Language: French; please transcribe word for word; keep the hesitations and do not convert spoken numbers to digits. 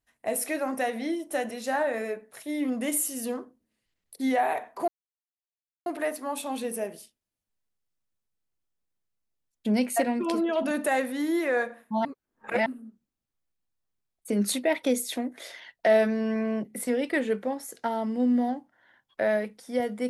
Est-ce que dans ta vie, tu as déjà euh, pris une décision qui a com- complètement changé ta vie? Une excellente Tournure question. de ta vie, euh, Ouais. Euh, C'est une super question. Euh, c'est vrai que je pense à un moment euh, qui a